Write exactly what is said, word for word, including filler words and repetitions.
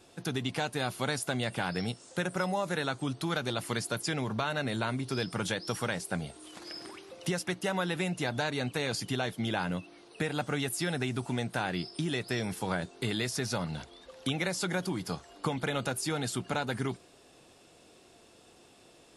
dedicate a Forestami Academy per promuovere la cultura della forestazione urbana nell'ambito del progetto Forestami. Ti aspettiamo agli eventi a Darianteo City Life Milano per la proiezione dei documentari Il été en forêt e Les Saisons. Ingresso gratuito, con prenotazione su Prada Group.